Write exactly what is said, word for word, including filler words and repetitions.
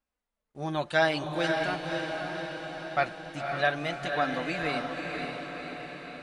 Uno cae en cuenta, particularmente cuando vive